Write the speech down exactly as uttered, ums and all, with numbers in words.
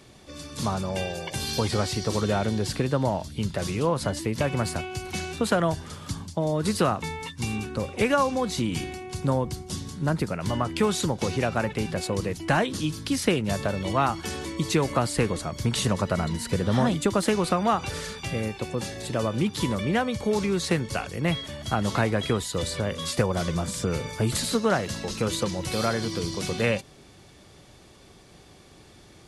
まあ、あのお忙しいところではあるんですけれどもインタビューをさせていただきました。そしてあの実はうんと笑顔文字のなんていうかな、まあ、まあ教室もこう開かれていたそうで、だいいっき生にあたるのが市岡聖吾さん、三木市の方なんですけれども、はい、市岡聖吾さんは、えー、とこちらは三木の南交流センターでね、あの絵画教室をしておられます。いつつぐらいこう教室を持っておられるということで、